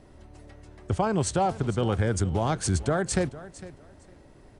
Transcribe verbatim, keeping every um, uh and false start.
The final stop for the billet heads and blocks is Dart's Head.